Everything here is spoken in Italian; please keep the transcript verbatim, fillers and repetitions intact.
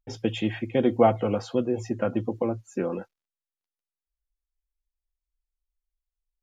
specifiche riguardo la sua densità di popolazione.